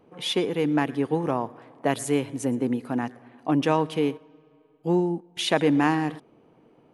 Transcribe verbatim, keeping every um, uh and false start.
شعر مرگ قو را در ذهن زنده می کند، آنجا که قو شب مرگ